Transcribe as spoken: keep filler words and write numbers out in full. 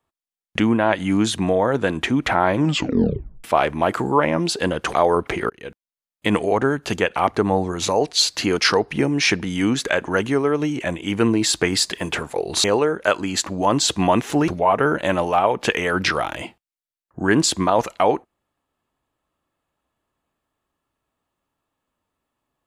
Do not use more than two times five micrograms in a two-hour period. In order to get optimal results, tiotropium should be used at regularly and evenly spaced intervals. Inhaler at least once monthly, water and allow to air dry. Rinse mouth out